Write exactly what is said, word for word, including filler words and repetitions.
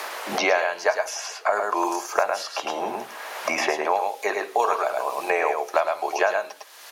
Jean-Jacques Arbour Franskin diseñó el órgano neoflamboyante